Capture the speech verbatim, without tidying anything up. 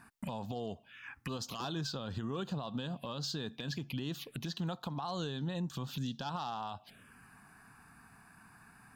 og hvor både Astralis og Heroic har været med, og også danske Glaive, og det skal vi nok komme meget mere ind på, fordi der har